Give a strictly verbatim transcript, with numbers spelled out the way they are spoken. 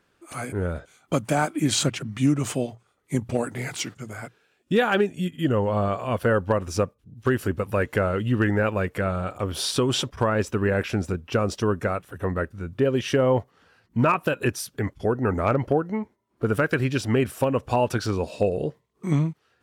I, yeah. But that is such a beautiful, important answer to that. Yeah, I mean, you, you know, uh, off air brought this up briefly, but like uh, you reading that, like uh, I was so surprised the reactions that Jon Stewart got for coming back to the Daily Show. Not that it's important or not important, but the fact that he just made fun of politics as a whole. Mm-hmm.